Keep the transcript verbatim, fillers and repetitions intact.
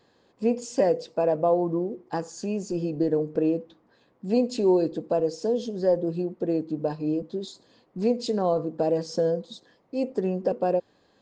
vinte e sete para Bauru, Assis e Ribeirão Preto, vinte e oito para São José do Rio Preto e Barretos, vinte e nove para Santos e trinta para